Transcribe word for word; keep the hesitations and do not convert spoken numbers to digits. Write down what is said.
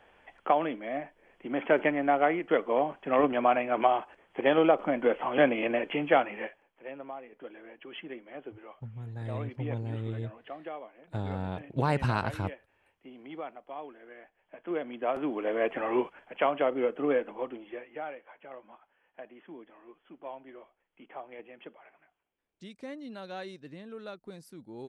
ကောင်းနိုင်မယ်ဒီ Mister Kenyan Nagai အတွက်ကောကျွန်တော်တို့မြန်မာနိုင်ငံမှာသတင်းလွတ်လပ်ခွင့်အတွက်ဆောင်ရွက်နေရတဲ့အချင်းကြနေတဲ့သတင်းသမားတွေအတွက်လည်းပဲအကျိုးရှိနိုင်မယ်ဆိုပြီးတော့ကျွန်တော်တို့ဒီ P F ကိုကျွန်တော်အကြောင်းကြားပါတယ်အာဝိုင်းပါครับဒီမိဘနှစ်ပါးကိုလည်းပဲသူ့ရဲ့မိသားစုကိုလည်းပဲကျွန်တော်တို့အကြောင်းကြားပြီးတော့သူတို့ရဲ့သဘောတူညီချက်ရတဲ့အခါကျတော့မှအဲဒီစုကိုကျွန်တော်တို့စုပေါင်းပြီးတော့တည်ထောင်ခဲ့ခြင်းဖြစ်ပါတယ်ခင်ဗျဒီ Kenyan Nagai သတင်းလွတ်လပ်ခွင့်စုကို